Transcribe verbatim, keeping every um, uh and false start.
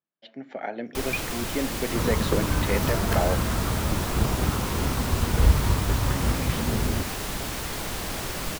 Vor allem ihre Studien über die Sexualität der Frau.